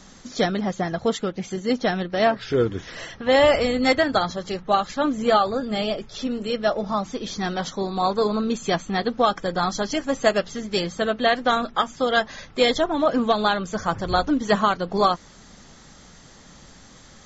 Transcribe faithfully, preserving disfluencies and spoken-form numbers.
Cəmil Həsənli, xoş gördük sizi Cəmil bəy. Xoş gördük. Və e, nədən danışacağıq bu axşam? Ziyalı nəyə, kimdir və o hansı işlə məşğul olmalıdır, onun missiyası nədir? Bu haqda danışacağıq və səbəbsiz deyil. Səbəbləri az sonra deyəcəm, amma ünvanlarımızı xatırladım. Bizə harda qulaq